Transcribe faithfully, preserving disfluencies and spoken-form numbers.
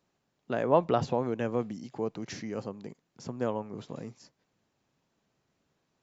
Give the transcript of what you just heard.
like one plus one will never be equal to three or something something along those lines